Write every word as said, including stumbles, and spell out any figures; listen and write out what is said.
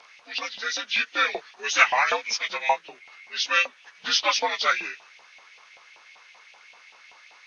गुजरात जैसे जीतते हो वैसे हार जाओ तो उसका जवाब दो। इसमें डिस्कस होना चाहिए।